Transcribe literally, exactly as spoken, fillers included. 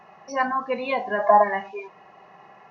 Ella no quería tratar a la gente.